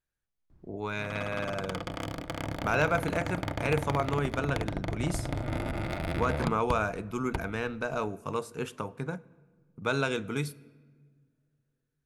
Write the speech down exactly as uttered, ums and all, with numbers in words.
وبعدها بقى في الاخر عرف طبعا ان هو يبلغ البوليس. وقت ما هو ادوله الامان بقى وخلاص قشطه وكده، بلغ البوليس.